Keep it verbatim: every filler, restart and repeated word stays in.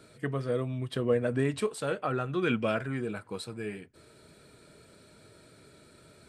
Que pasaron muchas vainas. De hecho, ¿sabes? Hablando del barrio y de las cosas de,